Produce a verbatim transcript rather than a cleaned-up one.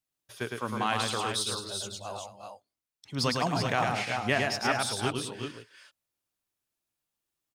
fit for my services as well. He was like, oh my gosh, yes, absolutely.